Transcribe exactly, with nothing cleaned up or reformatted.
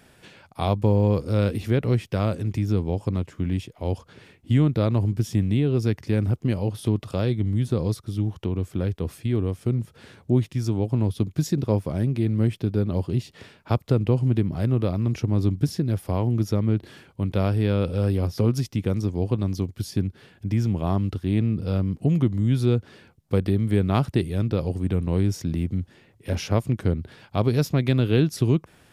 Aber äh, ich werde euch da in dieser Woche natürlich auch hier und da noch ein bisschen Näheres erklären. Habe mir auch so drei Gemüse ausgesucht oder vielleicht auch vier oder fünf, wo ich diese Woche noch so ein bisschen drauf eingehen möchte, denn auch ich habe dann doch mit dem einen oder anderen schon mal so ein bisschen Erfahrung gesammelt und daher äh, ja, soll sich die ganze Woche dann so ein bisschen in diesem Rahmen drehen, ähm, um Gemüse, bei dem wir nach der Ernte auch wieder neues Leben erschaffen können. Aber erstmal generell zurück